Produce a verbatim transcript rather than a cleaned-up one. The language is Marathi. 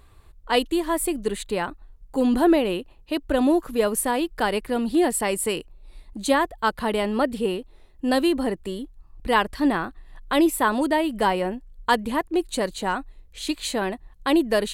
ऐतिहासिकदृष्ट्या, कुंभमेळे हे प्रमुख व्यावसायिक कार्यक्रमही असायचे, ज्यात आखाड्यांमध्ये नवी भरती, प्रार्थना आणि सामुदायिक गायन, आध्यात्मिक चर्चा, शिक्षण आणि दर्शन